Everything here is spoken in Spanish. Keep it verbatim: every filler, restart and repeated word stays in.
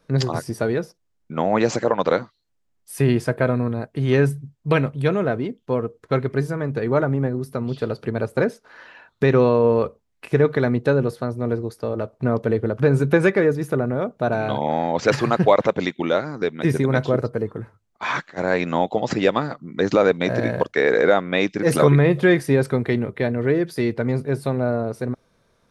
No sé Ah, si sabías. no, ya sacaron otra. Sí, sacaron una. Y es, bueno, yo no la vi por, porque precisamente, igual a mí me gustan mucho las primeras tres, pero creo que la mitad de los fans no les gustó la nueva película. Pensé, pensé que habías visto la nueva para... No, o sea, es una cuarta película de, Ma- Sí, de sí, The una cuarta Matrix. película. Ah, caray, no, ¿cómo se llama? Es la de Matrix, Eh, porque era Matrix es la con ori- Matrix y es con Keanu, Keanu Reeves y también es- son las hermanas.